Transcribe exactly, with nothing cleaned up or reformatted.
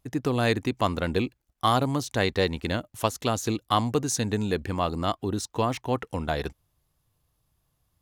ആയിരത്തി തൊള്ളായിരത്തി പന്ത്രണ്ടിൽ ആർഎംഎസ് ടൈറ്റാനിക്കിന് ഫസ്റ്റ് ക്ലാസിൽ അമ്പത് സെന്റിന് ലഭ്യമാകുന്ന ഒരു സ്ക്വാഷ് കോർട്ട് ഉണ്ടായിരുന്നു.